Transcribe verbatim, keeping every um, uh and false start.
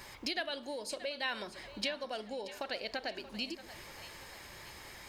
ɗiɗaɓal goo so ɓeydama jeegobal goo fota e tataɓe ɗiɗi